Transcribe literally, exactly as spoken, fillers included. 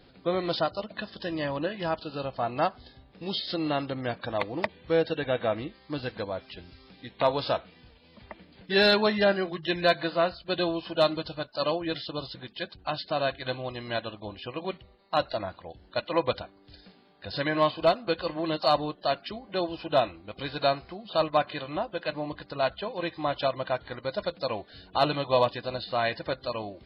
በመመሳጠር ከፍተኛ የሆነ የሀብት ዘረፋና ሙስና እንደሚያከናውኑ በተደጋጋሚ መዘገባችን ይታወሳል። የወያኔው ጉጅሌ አገዛዝ በደቡብ ሱዳን በተፈጠረው የእርስ በርስ ግጭት አስታራቂ ለመሆን የሚያደርገውን ሽርጉድ አጠናክሮ ቀጥሎበታል። ከሰሜኗ ሱዳን በቅርቡ ነፃ በወጣችው ደቡብ ሱዳን በፕሬዝዳንቱ ሳልቫኪርና በቀድሞ ምክትላቸው ሪክ ማቻር መካከል በተፈጠረው አለመግባባት የተነሳ የተፈጠረው